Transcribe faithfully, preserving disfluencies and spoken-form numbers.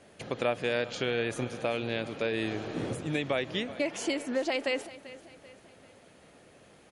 Potrafię, czy jestem totalnie tutaj z innej bajki. Jak się jest wyżej, to jest